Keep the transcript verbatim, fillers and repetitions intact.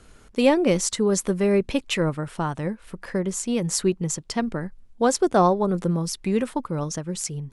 The youngest, who was the very picture of her father for courtesy and sweetness of temper, was withal one of the most beautiful girls ever seen.